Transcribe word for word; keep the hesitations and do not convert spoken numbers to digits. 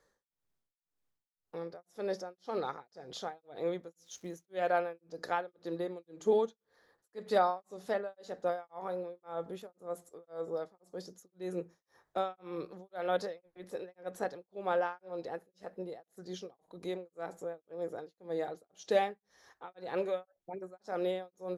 Und das finde ich dann schon 'ne harte Entscheidung, weil irgendwie bist spielst du ja dann d grade mit dem Leben und dem Tod. Es gibt ja auch so Fälle, ich habe da ja auch irgendwie mal Bücher und so was oder so Erfahrungsberichte zu gelesen, ähm, wo dann Leute irgendwie z längere Zeit im Koma lagen und eigentlich hatten die Ärzte die schon aufgegeben, gesagt so: „Ja, bringt nix, eigentlich können wir hier alles abstellen.“ Aber die Angehörigen dann gesagt haben: „Ne“ und so.